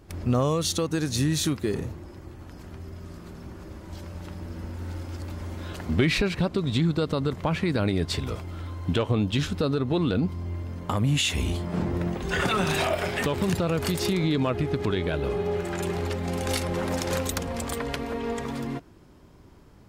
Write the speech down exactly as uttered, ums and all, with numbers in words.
নওশতের যিশুকে। বিশ্বাসঘাতক জিহুদা তাদের পাশেই দাঁড়িয়েছিল। যখন যিশু তাদের বললেন, আমি সেই, তখন তারা পিছিয়ে গিয়ে মাটিতে পড়ে গেল।